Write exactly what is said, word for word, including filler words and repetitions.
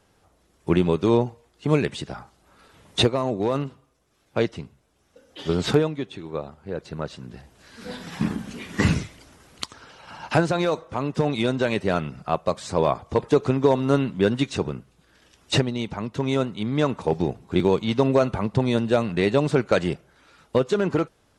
우리 모두 힘을 냅시다. 최강욱 의원 화이팅. 무슨 서영교 최고가 해야 제맛인데. 한상혁 방통위원장에 대한 압박수사와 법적 근거 없는 면직 처분, 최민희 방통위원 임명 거부, 그리고 이동관 방통위원장 내정설까지 어쩌면 그렇게